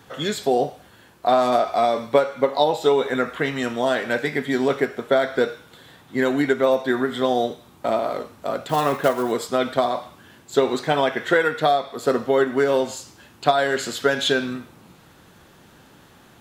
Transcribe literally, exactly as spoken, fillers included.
useful, uh, uh, but but also in a premium light. And I think if you look at the fact that, you know, we developed the original uh, uh, tonneau cover with snug top, so it was kind of like a trailer top, a set of Boyd wheels, tires, suspension,